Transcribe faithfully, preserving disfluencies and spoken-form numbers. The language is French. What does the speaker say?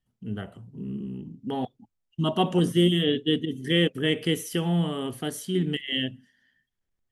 D'accord. Hum, Bon, tu m'as pas posé des, des vraies, vraies questions euh, faciles, mais